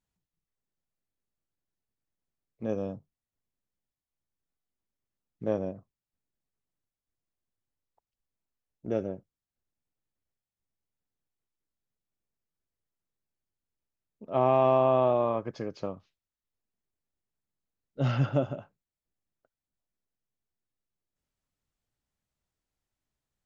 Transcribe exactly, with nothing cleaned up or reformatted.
네네. 네네. 네네. 아, 그쵸, 그쵸.